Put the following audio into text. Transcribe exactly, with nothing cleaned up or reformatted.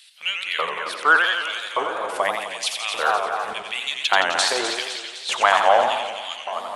Pinocchio was burdened with finding his father and being in time to save, swam all